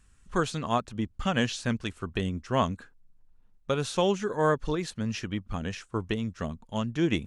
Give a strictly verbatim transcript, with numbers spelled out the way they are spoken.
A person ought to be punished simply for being drunk, but a soldier or a policeman should be punished for being drunk on duty.